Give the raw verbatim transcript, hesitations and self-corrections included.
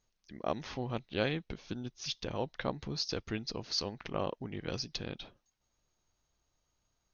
Im Amphoe Hat Yai befindet sich der Hauptcampus der Prince of Songkla Universität.